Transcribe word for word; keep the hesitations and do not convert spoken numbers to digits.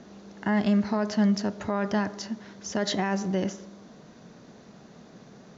an important product such as this.